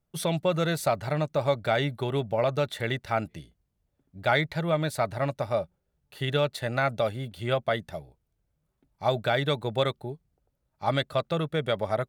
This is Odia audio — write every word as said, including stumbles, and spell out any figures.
ପଶୁସମ୍ପଦରେ ସାଧାରଣତଃ ଗାଈ ଗୋରୁ ବଳଦ ଛେଳି ଥାଆନ୍ତି । ଗାଈଠାରୁ ଆମେ ସାଧାରଣତଃ କ୍ଷୀର ଛେନା ଦହି ଘିଅ ପାଇଥାଉ । ଆଉ ଗାଈର ଗୋବରକୁ ଆମେ ଖତ ରୂପେ ବ୍ୟବହାର